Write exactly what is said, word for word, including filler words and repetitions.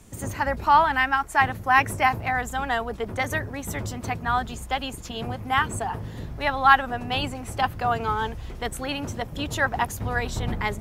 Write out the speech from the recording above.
This is Heather Paul, and I'm outside of Flagstaff, Arizona with the Desert Research and Technology Studies team with NASA. We have a lot of amazing stuff going on that's leading to the future of exploration as